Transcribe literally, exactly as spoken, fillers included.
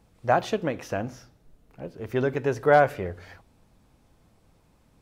That should make sense. If you look at this graph here,